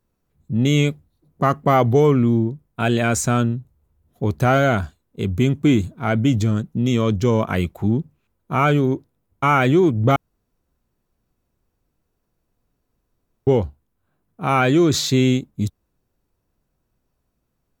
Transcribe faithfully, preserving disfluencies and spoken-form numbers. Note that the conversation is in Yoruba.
ní pápá bọ́ọ̀lù Alassane Ouattara Ebimpe Abidjan ní ọjọ́ Àìkú. A yóò gbá bọ̀, a yóò ṣe ìtúsílẹ̀